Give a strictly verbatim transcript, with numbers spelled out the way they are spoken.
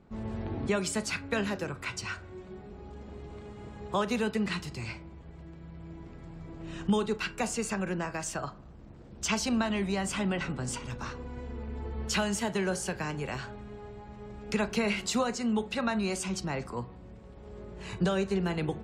여기서 작별하도록 하자. 어디로든 가도 돼. 모두 바깥 세상으로 나가서 자신만을 위한 삶을 한번 살아봐. 전사들로서가 아니라 그렇게 주어진 목표만 위해 살지 말고 너희들만의 목